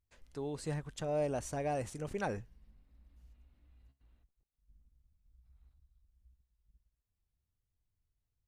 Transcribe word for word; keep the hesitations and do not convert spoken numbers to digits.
¿Tú sí has escuchado de la saga Destino Final?